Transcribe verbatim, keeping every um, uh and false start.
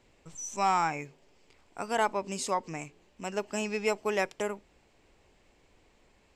Five. अगर आप अपनी शॉप में मतलब कहीं भी भी आपको लैपटॉप